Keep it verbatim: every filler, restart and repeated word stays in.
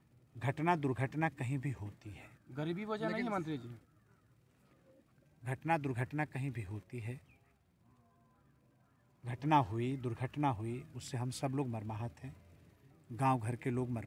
घटना दुर्घटना कहीं भी होती है, गरीबी वजह नहीं है मंत्री जी, घटना दुर्घटना कहीं भी होती है। घटना हुई, दुर्घटना हुई, उससे हम सब लोग मर्माहत हैं, गांव घर के लोग मर